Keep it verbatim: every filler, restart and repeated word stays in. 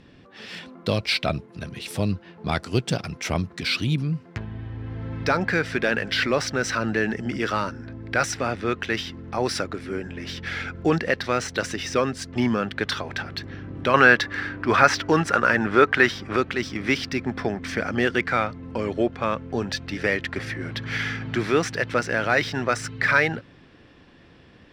Dort stand nämlich von Mark Rutte an Trump geschrieben: Danke für dein entschlossenes Handeln im Iran. Das war wirklich außergewöhnlich und etwas, das sich sonst niemand getraut hat. Donald, du hast uns an einen wirklich, wirklich wichtigen Punkt für Amerika, Europa und die Welt geführt. Du wirst etwas erreichen, was kein